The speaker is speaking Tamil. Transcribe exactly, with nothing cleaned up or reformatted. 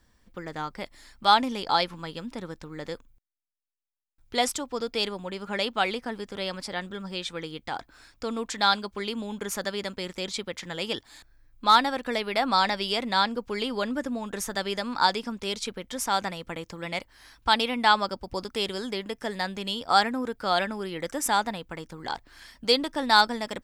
உள்ளதாக வானிலை ஆய்வு மையம் தெரிவித்துள்ளது. பிளஸ் டூ பொதுத் தேர்வு முடிவுகளை பள்ளிக் கல்வித்துறை அமைச்சர் அன்பில் மகேஷ் வெளியிட்டார். தொன்னூற்று நான்கு புள்ளி மூன்று சதவீதம் பேர் தேர்ச்சி பெற்ற நிலையில் மாணவர்களை விட மாணவியர் நான்கு புள்ளி ஒன்பது மூன்று சதவீதம் அதிகம் தேர்ச்சி பெற்று சாதனை படைத்துள்ளனர். பனிரெண்டாம் வகுப்பு பொதுத் தேர்வில் திண்டுக்கல் நந்தினி அறுநூறுக்கு அறுநூறு எடுத்து சாதனை படைத்துள்ளார். திண்டுக்கல் நாகல் நகர்